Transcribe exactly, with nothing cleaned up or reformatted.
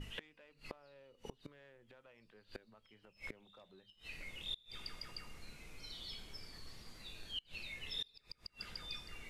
सी type का है, उसमें ज़्यादा इंटरेस्ट है बाकी सबके मुकाबले।